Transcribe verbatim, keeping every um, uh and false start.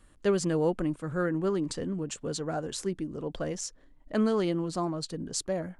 There was no opening for her in Willington, which was a rather sleepy little place, and Lillian was almost in despair.